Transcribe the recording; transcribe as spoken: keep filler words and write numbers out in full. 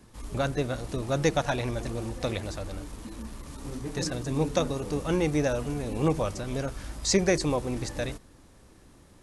गद्य त्यो गद्य कथा लेख्ने मान्छेले बरु मुक्तक लेख्न सक्दैन। त्यसकारण चाहिँ मुक्तकहरू त्यो अन्य विधाहरू पनि हुनुपर्छ। मेरो सिक्दैछु म पनि बिस्तारै।